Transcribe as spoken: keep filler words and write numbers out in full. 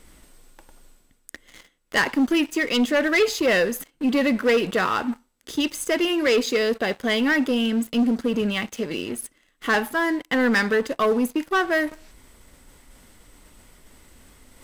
That completes your intro to ratios. You did a great job. Keep studying ratios by playing our games and completing the activities. Have fun, and remember to always be clever.